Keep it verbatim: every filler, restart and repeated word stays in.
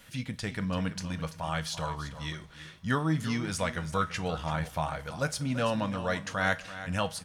If you could take a moment to leave a five-star review. Your review is like a virtual high five. It lets me know I'm on the right track and helps